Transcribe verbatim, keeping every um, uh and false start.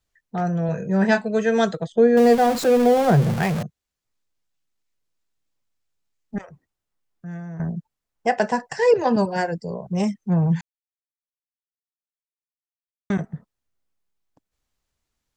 あの、よんひゃくごじゅうまんとかそういう値段するものなんじゃないの？うん。うん。やっぱ高いものがあるとね。うん。うん。